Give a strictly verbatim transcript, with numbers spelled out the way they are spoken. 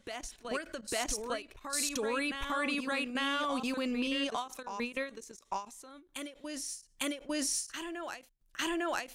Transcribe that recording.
best like we're at the best story like party story right party now. right now. You and me, author reader. This is awesome. And it was and it was I don't know. I I don't know. I